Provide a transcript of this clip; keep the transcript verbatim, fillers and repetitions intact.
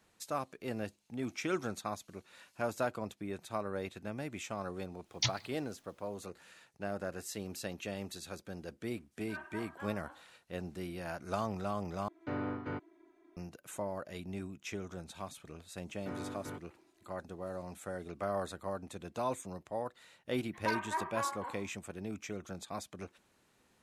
stop in a new children's hospital. How's that going to be tolerated? Now, maybe Sean O'Rinn will put back in his proposal now that it seems Saint James's has been the big, big, big winner in the uh, long, long, long for a new children's hospital. Saint James's Hospital, according to our own Fergal Bowers, according to the Dolphin report, eighty pages, the best location for the new children's hospital.